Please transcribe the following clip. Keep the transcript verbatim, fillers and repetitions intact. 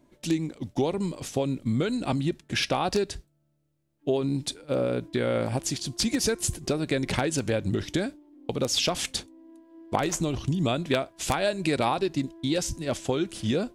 Gorm von Mönn am Jip gestartet und äh, der hat sich zum Ziel gesetzt, dass er gerne Kaiser werden möchte. Ob er das schafft, weiß noch niemand. Wir feiern gerade den ersten Erfolg hier.